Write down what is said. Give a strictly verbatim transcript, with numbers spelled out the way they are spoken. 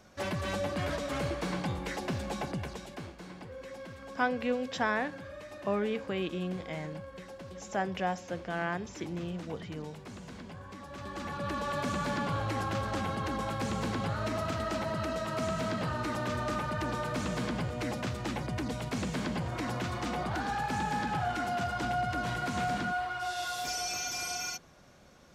Kang Kyung-chul, Ori Hui-ying and Sandrasegaran Sidney Woodhill.